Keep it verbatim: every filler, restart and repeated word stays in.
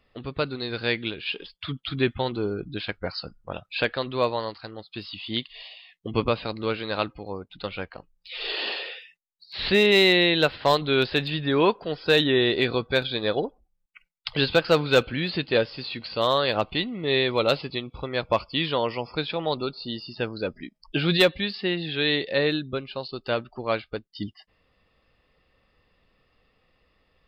on peut pas donner de règles, tout, tout dépend de, de chaque personne. Voilà. Chacun doit avoir un entraînement spécifique, on peut pas faire de loi générale pour euh, tout un chacun. C'est la fin de cette vidéo, conseils et, et repères généraux. J'espère que ça vous a plu, c'était assez succinct et rapide, mais voilà, c'était une première partie, j'en ferai sûrement d'autres si, si ça vous a plu. Je vous dis à plus et G L, bonne chance aux tables, courage, pas de tilt.